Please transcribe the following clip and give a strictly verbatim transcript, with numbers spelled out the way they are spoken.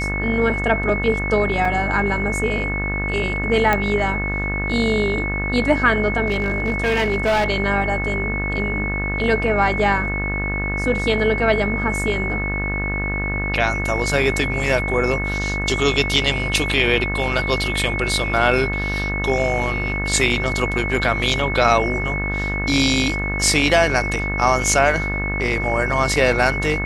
nuestra propia historia, ¿verdad? Hablando así de, eh, de la vida y ir dejando también nuestro granito de arena, ¿verdad? En, en, en lo que vaya surgiendo, en lo que vayamos haciendo. Me encanta, vos sabés que estoy muy de acuerdo. Yo creo que tiene mucho que ver con la construcción personal, con seguir nuestro propio camino, cada uno, y seguir adelante, avanzar, eh, movernos hacia adelante